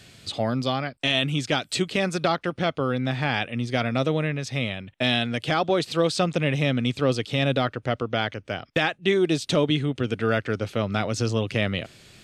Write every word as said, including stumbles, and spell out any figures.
horns on it, and he's got two cans of Doctor Pepper in the hat, and he's got another one in his hand, and the Cowboys throw something at him, and he throws a can of Doctor Pepper back at them. That dude is Tobe Hooper, the director of the film. That was his little cameo.